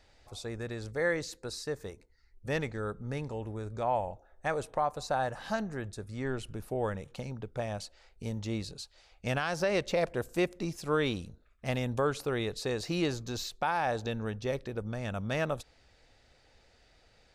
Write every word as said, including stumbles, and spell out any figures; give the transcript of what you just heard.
prophecy that is very specific, vinegar mingled with gall. That was prophesied hundreds of years before, and it came to pass in Jesus. In Isaiah chapter fifty-three and in verse three it says, He is despised and rejected of man, a man of